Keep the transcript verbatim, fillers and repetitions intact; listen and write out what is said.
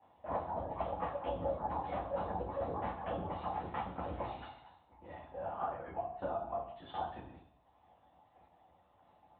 Yeah, hi everyone, so I'm just going to